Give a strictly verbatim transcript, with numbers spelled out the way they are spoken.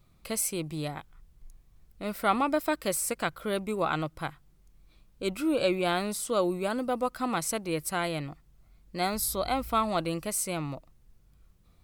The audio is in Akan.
kɛseɛ bia. Mframa bɛfa kɛse kakra bi wɔ anopa. Eduru awia nso a owia no bɛbɔ kama sɛ de taayɛ no. Nanso ɛmfa ahoɔden kɛseɛ mmɔ.